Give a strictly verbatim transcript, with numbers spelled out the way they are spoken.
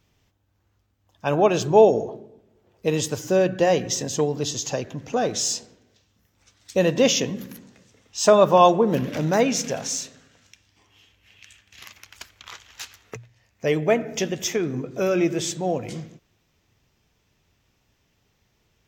And what is more, it is the third day since all this has taken place. In addition, some of our women amazed us. They went to the tomb early this morning